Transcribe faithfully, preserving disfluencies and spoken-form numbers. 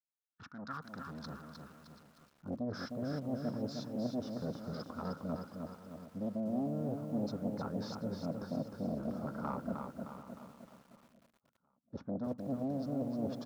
gewesen, an der Stelle, wo wir uns Ewigkeit besprachen, wie nun unsere Geister sie Triebhände vergraben. Ich bin dort gewesen, wo nicht